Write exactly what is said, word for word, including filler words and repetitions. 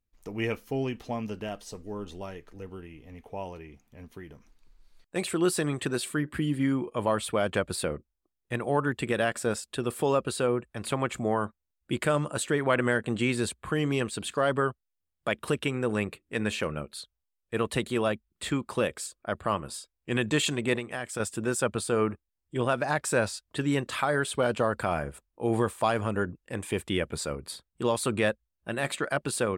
that we have fully plumbed the depths of words like liberty and equality and freedom. Thanks for listening to this free preview of our Swag episode. In order to get access to the full episode and so much more, become a Straight White American Jesus premium subscriber by clicking the link in the show notes. It'll take you like two clicks, I promise. In addition to getting access to this episode, you'll have access to the entire Swag archive, over five hundred fifty episodes. You'll also get an extra episode